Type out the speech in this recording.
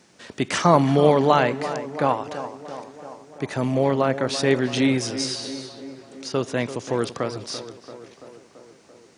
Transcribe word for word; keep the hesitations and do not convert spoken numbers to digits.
Become more like God. Become more like our Savior Jesus. So thankful for His presence.